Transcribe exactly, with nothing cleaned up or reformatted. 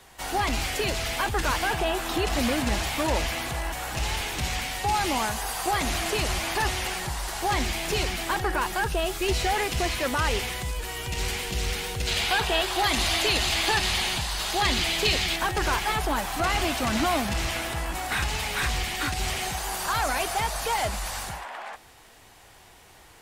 One, two, uppercut. Okay, keep the movement full. Four more. One, two, hook. One, two, uppercut. Okay, be sure to twist your body. Okay, one, two, hook. One, two, uppercut. Last one, drive each one home. Alright, that's good.